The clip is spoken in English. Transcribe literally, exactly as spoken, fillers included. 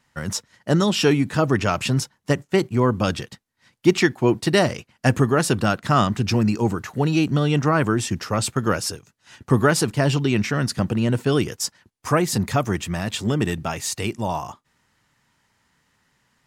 and they'll show you coverage options that fit your budget. Get your quote today at Progressive dot com to join the over twenty-eight million drivers who trust Progressive. Progressive Casualty Insurance Company and Affiliates. Price and coverage match limited by state law.